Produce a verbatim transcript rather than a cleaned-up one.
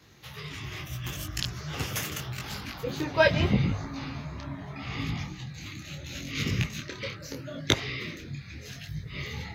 Işık koy değil.